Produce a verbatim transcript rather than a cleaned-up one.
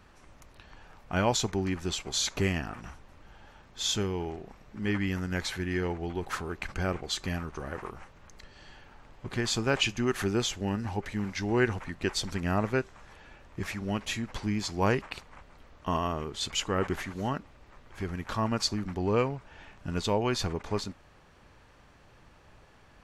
I also believe this will scan. So maybe in the next video we'll look for a compatible scanner driver. Okay, so that should do it for this one. Hope you enjoyed. Hope you get something out of it. If you want to, please like, uh, subscribe if you want. If you have any comments, leave them below. And as always, have a pleasant